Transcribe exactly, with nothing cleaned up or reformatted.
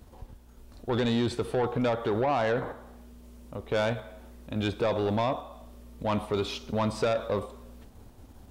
we're going to use the four conductor wire, okay, and just double them up. One for the sh one set of